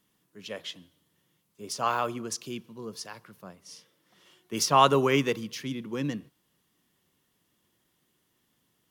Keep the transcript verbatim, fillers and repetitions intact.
rejection. They saw how he was capable of sacrifice. They saw the way that he treated women.